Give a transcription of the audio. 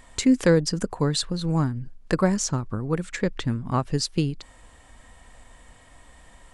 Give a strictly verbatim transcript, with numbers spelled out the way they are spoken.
Two-thirds of the course was won. The grasshopper would have tripped him off his feet.